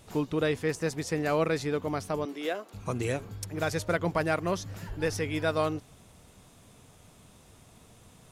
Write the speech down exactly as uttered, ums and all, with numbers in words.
Cultura i Festes, Vicent Lleó, regidor, com està? Bon dia. Bon dia. Gràcies per acompanyar-nos. De seguida, doncs,